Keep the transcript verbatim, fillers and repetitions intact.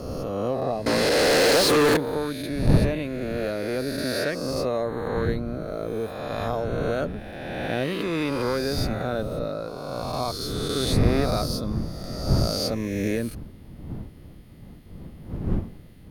And you can enjoy this and kind of uh, talk personally about some uh, some of the